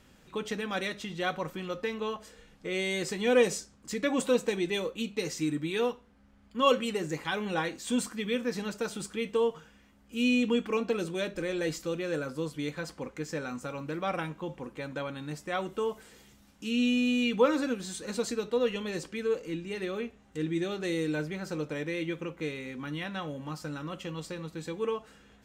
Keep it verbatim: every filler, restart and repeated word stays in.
Coche de mariachi, ya por fin lo tengo. Eh, señores, si te gustó este video y te sirvió, no olvides dejar un like, suscribirte si no estás suscrito. Y muy pronto les voy a traer la historia de las dos viejas, por qué se lanzaron del barranco, por qué andaban en este auto. Y bueno, eso ha sido todo. Yo me despido el día de hoy. El video de las viejas se lo traeré yo creo que mañana o más en la noche, no sé, no estoy seguro.